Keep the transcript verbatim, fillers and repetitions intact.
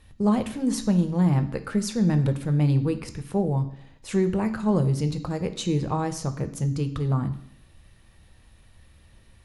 Light from the swinging lamp that Chris remembered from many weeks before threw black hollows into Claggett Chew's eye sockets and deeply lined